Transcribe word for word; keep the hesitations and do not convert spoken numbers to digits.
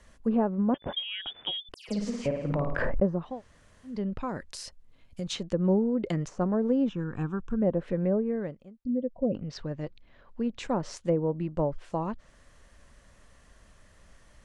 We have much of the book as a whole and in parts, and should the mood and summer leisure ever permit a familiar and intimate acquaintance with it, we trust they will be both thought